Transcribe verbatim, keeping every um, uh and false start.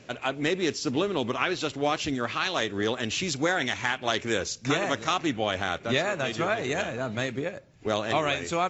Uh, maybe it's subliminal, but I was just watching your highlight reel, and she's wearing a hat like this, kind yeah, of a yeah. copy boy hat. That's yeah, that's right. Yeah, that may be it. Well, anyway. All right, so I'm